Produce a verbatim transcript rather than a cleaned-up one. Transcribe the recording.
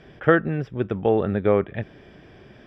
Curtains with the bull and the goat.